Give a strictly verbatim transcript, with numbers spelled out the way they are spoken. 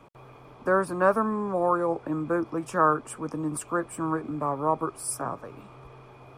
There is another memorial in Bootley Church with an inscription written by Robert Southey.